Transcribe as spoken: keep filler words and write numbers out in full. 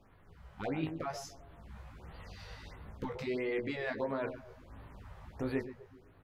avispas porque vienen a comer. Entonces,